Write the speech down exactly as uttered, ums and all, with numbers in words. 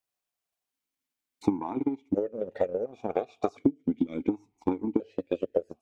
Zum Wahlrecht wurden im kanonischen Recht des Hochmittelalters zwei unterschiedliche Positionen